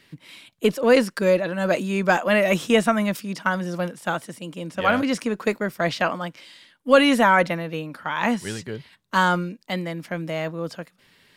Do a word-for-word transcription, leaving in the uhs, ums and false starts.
It's always good. I don't know about you, but when I hear something a few times is when it starts to sink in. So yeah. why don't we just give a quick refresher on like what is our identity in Christ? Really good. Um, and then from there we will talk